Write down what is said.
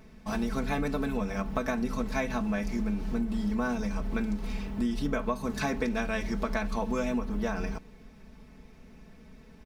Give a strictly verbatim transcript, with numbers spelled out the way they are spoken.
อันนี้คนไข้ไม่ต้องเป็นห่วงเลยครับประกันที่คนไข้ทำไว้คือมันมันดีมากเลยครับมันดีที่แบบว่าคนไข้เป็นอะไรคือประกัน cover ให้หมดทุกอย่างเลยครับ